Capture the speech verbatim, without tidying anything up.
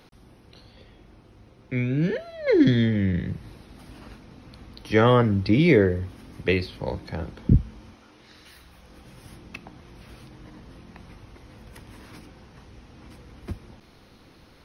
Mmm. John Deere baseball cap.